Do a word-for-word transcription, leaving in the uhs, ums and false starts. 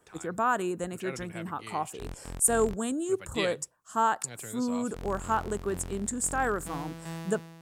with your body than if you're drinking hot coffee. So when you put hot food or hot liquids into styrofoam, the